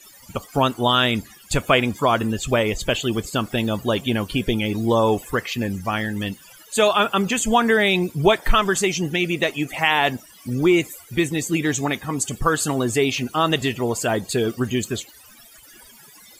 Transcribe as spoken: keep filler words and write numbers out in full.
the front line to fighting fraud in this way, especially with something of like, you know, keeping a low friction environment. So I'm just wondering what conversations maybe that you've had with business leaders when it comes to personalization on the digital side to reduce this.